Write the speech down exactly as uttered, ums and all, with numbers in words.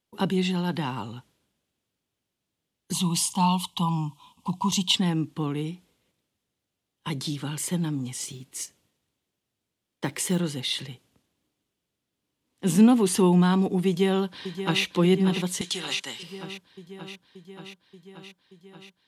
a běžela dál. Zůstal v tom kukuřičném poli a díval se na měsíc. Tak se rozešli. Znovu svou mámu uviděl až po jednadvaceti letech.